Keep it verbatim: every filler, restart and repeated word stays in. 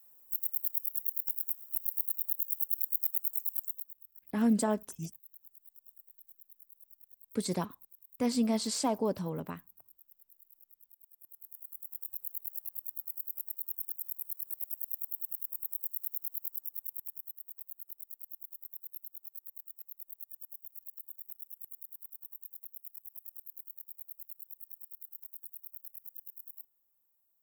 然后你知道极不知道，但是应该是晒过头了吧？